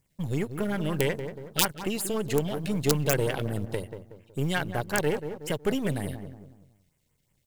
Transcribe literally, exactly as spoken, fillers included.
ᱦᱩᱭᱩᱜ ᱠᱟᱱᱟ ᱱᱚᱰᱮ ᱟᱨ ᱛᱤᱥ ᱦᱚᱸ ᱡᱚᱢᱟᱜ ᱜᱤᱧ ᱡᱚᱢ ᱫᱟᱲᱮᱭᱟᱜᱼᱟ ᱢᱮᱱᱛᱮ ᱤᱧᱟᱹᱜ ᱫᱟᱠᱟ ᱨᱮ ᱪᱟᱯᱲᱤ ᱢᱮᱱᱟᱭᱟ᱾